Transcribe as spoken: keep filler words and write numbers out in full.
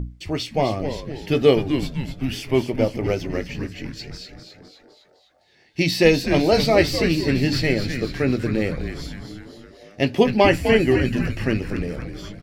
responds to those who spoke about the resurrection of Jesus. He says, unless I see in his hands the print of the nails, and put my finger into the print of the nails,